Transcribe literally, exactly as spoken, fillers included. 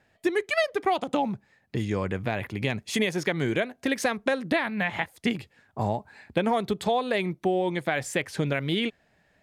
Det är mycket vi inte pratat om. Det gör det verkligen. Kinesiska muren, till exempel, den är häftig. Ja, den har en total längd på ungefär sexhundra mil.